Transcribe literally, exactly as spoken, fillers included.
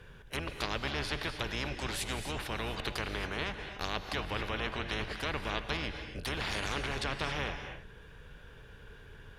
ان قابل ذکر قدیم کرسیوں کو فروخت کرنے میں آپ کے ولولے کو دیکھ کر واقعی دل حیران رہ جاتا ہے۔